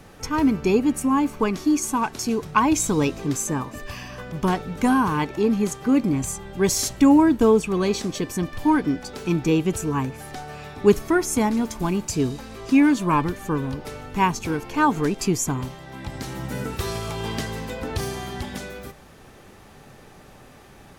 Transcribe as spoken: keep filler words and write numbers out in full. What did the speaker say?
Time in David's life when he sought to isolate himself. But God, in His goodness, restored those relationships important in David's life. With First Samuel twenty-two, here's Robert Furrow, pastor of Calvary, Tucson.